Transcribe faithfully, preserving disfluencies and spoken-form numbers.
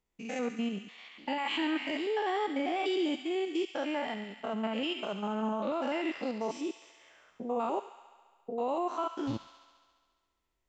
يا ودي لا احنا محتاجين بقى نلاقي الاتنين دي طريقة يعني طب ما ايه طب ما الموضوع ده بيكون بسيط واهو وهو خط